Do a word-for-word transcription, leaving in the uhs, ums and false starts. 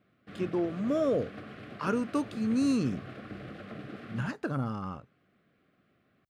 けども、ある時に、なんやったかな、